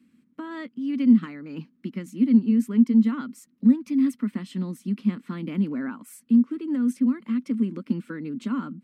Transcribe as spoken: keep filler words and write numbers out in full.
But you didn't hire me because you didn't use LinkedIn Jobs. LinkedIn has professionals you can't find anywhere else, including those who aren't actively looking for a new job,